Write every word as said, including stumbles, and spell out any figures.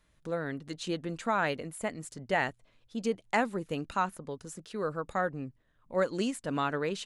Learned that she had been tried and sentenced to death, he did everything possible to secure her pardon, or at least a moderation